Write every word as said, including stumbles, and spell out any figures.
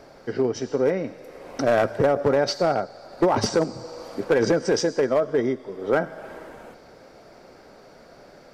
Peugeot Citroën, é, até por esta doação de trezentos e sessenta e nove veículos, né?